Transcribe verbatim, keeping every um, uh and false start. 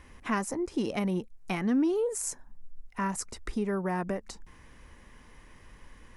"Hasn't he any enemies?" asked Peter Rabbit.